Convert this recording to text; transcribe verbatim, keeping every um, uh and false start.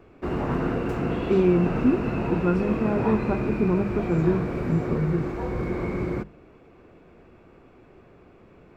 Eh, sí, usualmente hago cuatro kilómetros al día, entonces